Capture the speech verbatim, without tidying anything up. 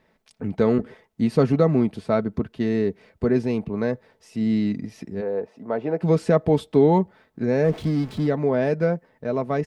Então, isso ajuda muito, sabe? Porque, por exemplo, né? Se, se- é, se- imagina que você apostou, né, que, que a moeda ela vai